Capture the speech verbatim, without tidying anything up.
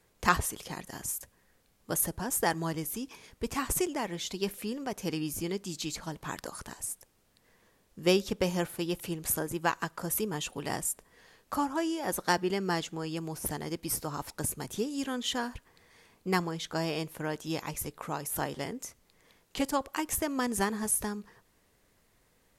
تحصیل کرده است و سپس در مالزی به تحصیل در رشته فیلم و تلویزیون دیجیتال پرداخته است. وی که به حرفه فیلمسازی و عکاسی مشغول است، کارهایی از قبیل مجموعه مستند بیست و هفت قسمتی ایران شهر، نمایشگاه انفرادی عکس کرای سایلنت، کتاب عکس من زن هستم